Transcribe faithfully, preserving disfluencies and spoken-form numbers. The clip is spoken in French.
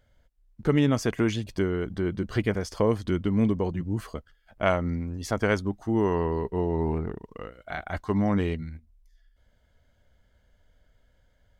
comme il est dans cette logique de, de, de pré-catastrophe, de, de monde au bord du gouffre, euh, il s'intéresse beaucoup au, au, à, à comment les...